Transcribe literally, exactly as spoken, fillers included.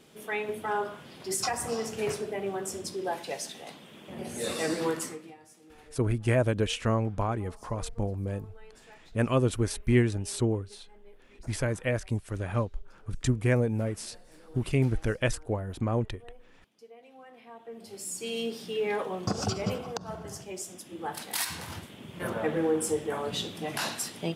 Refrain from discussing this case with anyone since we left yesterday. Yes. Yes. Everyone said yes. So he gathered a strong body of crossbow men and others with spears and swords, besides asking for the help of two gallant knights who came with their esquires mounted. Did anyone happen to see, hear, or read anything about this case since we left yesterday? No. Everyone said no, I should take it.